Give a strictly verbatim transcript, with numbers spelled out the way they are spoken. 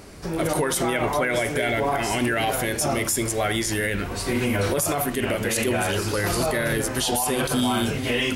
Of course, when you have a player like that on, on your offense, it makes things a lot easier. And let's not forget about their skill position players. Those guys, Bishop Sankey,